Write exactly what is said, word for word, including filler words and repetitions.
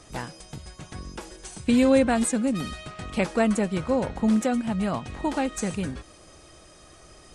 비오에이 방송은 객관적이고 공정하며 포괄적인